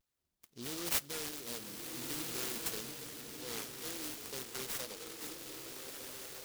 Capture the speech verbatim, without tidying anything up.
Lewisburg and New Brighton were early Quaker settlers.